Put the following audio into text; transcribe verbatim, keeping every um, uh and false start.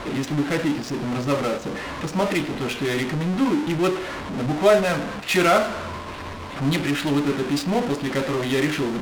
Если вы хотите с этим разобраться, посмотрите то, что я рекомендую. И вот буквально вчера мне пришло вот это письмо, после которого я решил